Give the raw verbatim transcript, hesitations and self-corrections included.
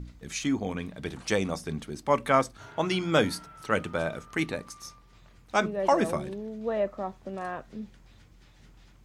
of shoehorning a bit of Jane Austen into his podcast on the most threadbare of pretexts. I'm you guys horrified. Are way across the map.